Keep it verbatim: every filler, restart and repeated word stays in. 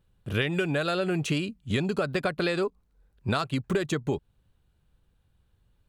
రెండు నెలల నుంచి ఎందుకు అద్దె కట్టలేదు? నాకిప్పుడే చెప్పు.